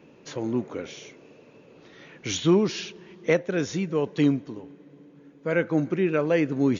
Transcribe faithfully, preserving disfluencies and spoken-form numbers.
São Lucas. Jesus é trazido ao templo para cumprir a lei de Moisés.